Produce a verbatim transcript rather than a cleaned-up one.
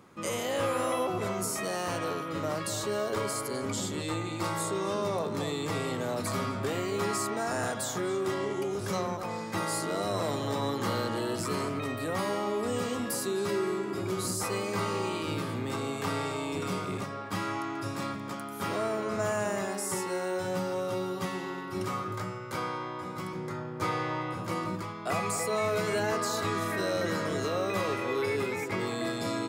Arrow inside of my chest, and she taught me how to base my truth on someone that isn't going to save me from myself. I'm sorry that you fell in love with me.